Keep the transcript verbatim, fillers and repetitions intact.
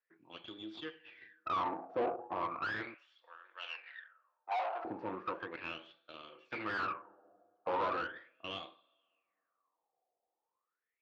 molecule used here. Um, so um, ions, or rather, all contains sulfur would have uh, similar, or rather, uh,